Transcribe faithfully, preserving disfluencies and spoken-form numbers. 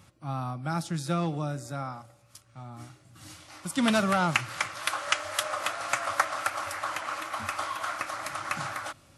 Uh, Master Zoe was, uh, uh, let's give him another round.